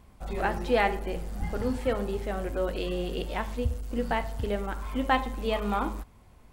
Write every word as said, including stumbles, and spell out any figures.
actualité ko dum fewndi fewndo do e Afrique plus particulièrement plus particulièrement